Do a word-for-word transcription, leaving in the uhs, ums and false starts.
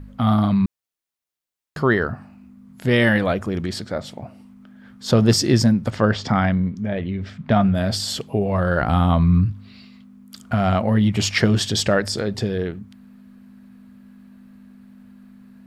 um, career, very likely to be successful. So this isn't the first time that you've done this, or um, uh, or you just chose to start uh, to